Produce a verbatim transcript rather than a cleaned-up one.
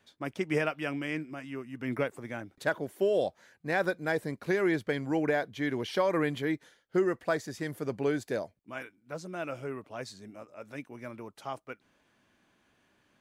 Mate, keep your head up, young man. Mate, you, you've been great for the game. Tackle four. Now that Nathan Cleary has been ruled out due to a shoulder injury, who replaces him for the Blues, Del? Mate, it doesn't matter who replaces him. I, I think we're going to do it tough, but